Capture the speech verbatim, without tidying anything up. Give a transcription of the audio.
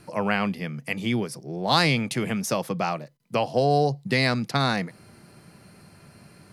around him, and he was lying to himself about it the whole damn time.